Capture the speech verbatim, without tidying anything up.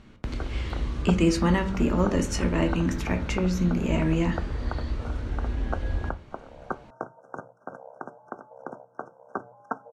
It is one of the oldest surviving structures in the area.